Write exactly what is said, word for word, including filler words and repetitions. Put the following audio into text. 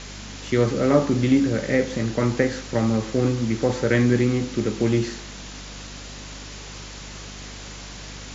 She was allowed to delete her apps and contacts from her phone before surrendering it to the police.